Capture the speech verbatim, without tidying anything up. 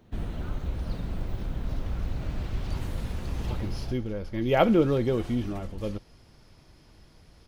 Fucking stupid ass game. Yeah, I've been doing really good with fusion rifles. I've been